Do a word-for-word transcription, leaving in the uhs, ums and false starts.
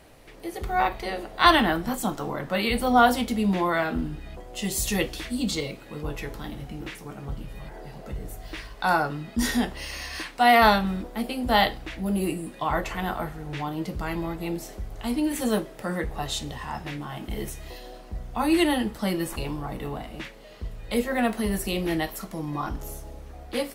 Is it proactive? I don't know, that's not the word, but it allows you to be more um, just strategic with what you're playing. I think that's the word I'm looking for. I hope it is. Um, but um, I think that when you are trying to, or if you're wanting to buy more games, I think this is a perfect question to have in mind is, are you gonna play this game right away? If you're gonna play this game in the next couple months, if